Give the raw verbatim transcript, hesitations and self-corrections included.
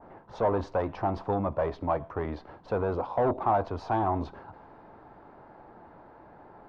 solid-state transformer-based mic pre's. So there's a whole palette of sounds.